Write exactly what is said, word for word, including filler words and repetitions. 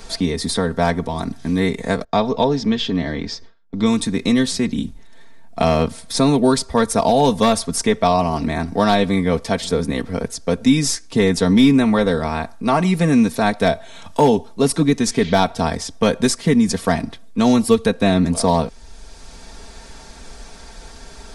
who started Vagabond, and they have all these missionaries who go into the inner city of some of the worst parts that all of us would skip out on, man. We're not even gonna go touch those neighborhoods, but these kids are meeting them where they're at, not even in the fact that, oh, let's go get this kid baptized, but this kid needs a friend. No one's looked at them and wow. saw